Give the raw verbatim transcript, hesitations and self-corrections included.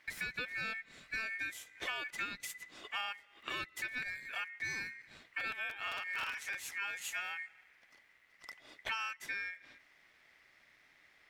Context of activity and association. Context.